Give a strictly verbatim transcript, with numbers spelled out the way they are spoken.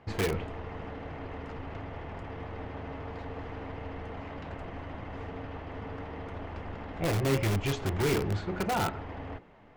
He's failed. Yeah, making just the wheels. Look at that.